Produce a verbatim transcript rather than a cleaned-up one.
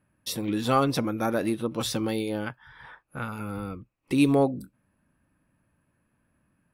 ng Luzon, samantala dito po sa may uh, uh, Timog